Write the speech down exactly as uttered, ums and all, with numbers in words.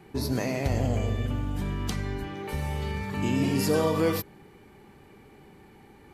Man, he's over.